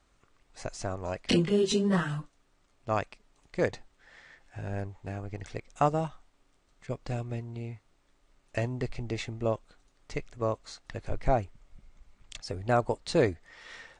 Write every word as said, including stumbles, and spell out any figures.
What's that sound like? Engaging now. Like. Good. And now we're going to click Other, drop down menu, end a condition block, tick the box, click OK. So we've now got two.